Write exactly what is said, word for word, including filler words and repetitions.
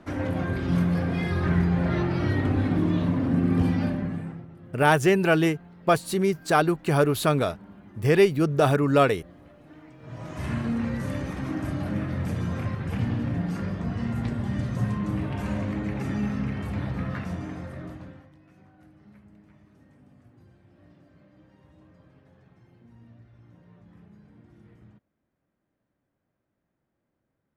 राजेन्द्रले पश्चिमी चालुक्यहरूसँग धेरै युद्धहरू लडे।